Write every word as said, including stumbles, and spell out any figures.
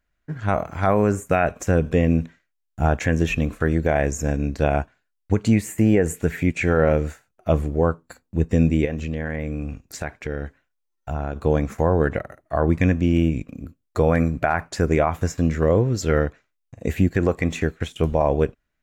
How how has that uh, been uh, transitioning for you guys, and uh, what do you see as the future of of work within the engineering sector uh, going forward? Are, are we going to be going back to the office in droves, or if you could look into your crystal ball, what